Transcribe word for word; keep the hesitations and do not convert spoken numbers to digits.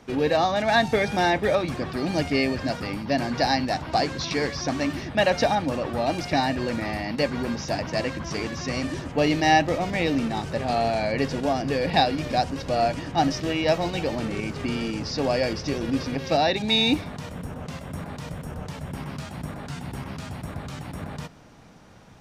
Do it all and run first, my bro. You got through him like it was nothing. Then undying, that fight was sure something. Met our time, well, that one was kinda lame, and everyone besides that I could say the same. Well, you mad, bro? I'm really not that hard. It's a wonder how you got this far. Honestly, I've only got one H P, so why are you still losing and fighting me?